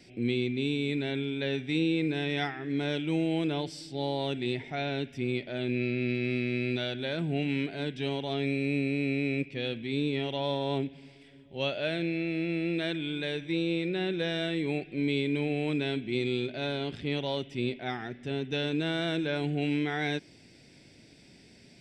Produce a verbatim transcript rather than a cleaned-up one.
المؤمنين الذين يعملون الصالحات أن لهم أجرا كبيرا وأن الذين لا يؤمنون بالآخرة أعتدنا لهم عذابا